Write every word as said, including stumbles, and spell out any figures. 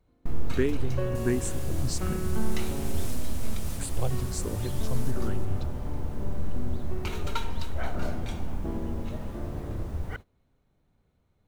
bathing in the basin of the spring. The spider saw him from behind.